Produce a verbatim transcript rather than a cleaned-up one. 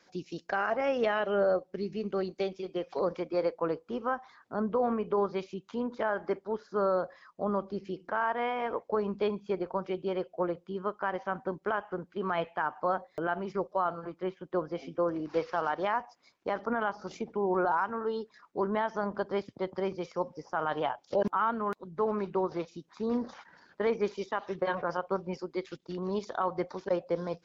ratificare, iar privind o intenție de concediere colectivă, în două mii douăzeci și cinci a depus o notificare cu o intenție de concediere colectivă care s-a întâmplat în prima etapă, la mijlocul anului, trei sute optzeci și doi de salariați, iar până la sfârșitul anului urmează încă trei sute treizeci și opt de salariați. În anul două mii douăzeci și cinci, treizeci și șapte de angajatori din județul Timiș au depus la I T M